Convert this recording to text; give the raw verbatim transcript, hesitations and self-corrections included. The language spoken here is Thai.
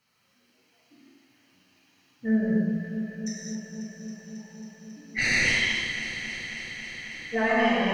อืมแล้วยังไง